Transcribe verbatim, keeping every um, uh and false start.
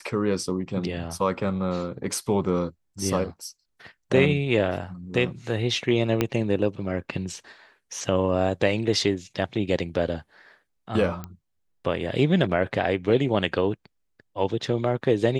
Korea so we can yeah. so I can uh, explore the yeah. sites. They and, yeah, and, they uh, the history and everything. They love Americans, so uh, the English is definitely getting better. Um, yeah, but yeah, even America, I really want to go over to America. Is there any